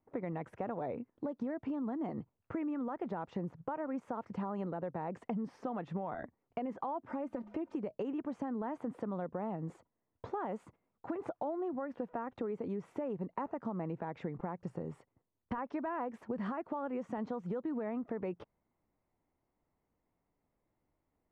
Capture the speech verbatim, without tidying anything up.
for your next getaway, like European linen, premium luggage options, buttery soft Italian leather bags, and so much more. And is all priced at fifty to eighty percent less than similar brands. Plus, Quince only works with factories that use safe and ethical manufacturing practices. Pack your bags with high-quality essentials you'll be wearing for vacation.